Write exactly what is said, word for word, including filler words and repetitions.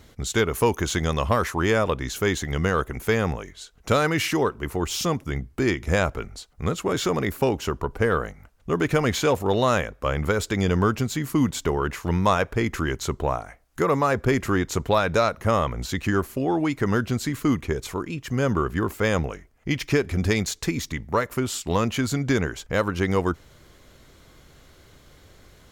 instead of focusing on the harsh realities facing American families. Time is short before something big happens, and that's why so many folks are preparing. They're becoming self-reliant by investing in emergency food storage from My Patriot Supply. Go to my patriot supply dot com and secure four-week emergency food kits for each member of your family. Each kit contains tasty breakfasts, lunches, and dinners, averaging over